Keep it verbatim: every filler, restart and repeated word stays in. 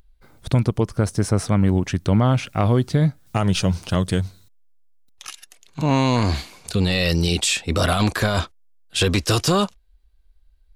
V tomto podcaste sa s vami lúči Tomáš, ahojte. A Mišo, čaute. Mm, tu nie je nič, iba rámka. Že by toto?